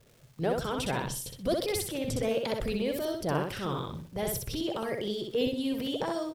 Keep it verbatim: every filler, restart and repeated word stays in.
no contrast. Book your scan today at Prenuvo dot com. That's P R E N U V O